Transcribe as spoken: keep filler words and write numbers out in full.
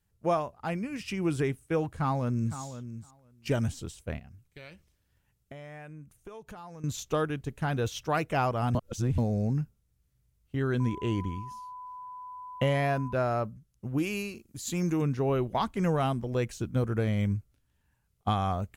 Well, I knew she was a Phil Collins, Collins Genesis fan. Okay. And Phil Collins started to kind of strike out on his own here in the eighties. And uh, we seemed to enjoy walking around the lakes at Notre Dame, uh,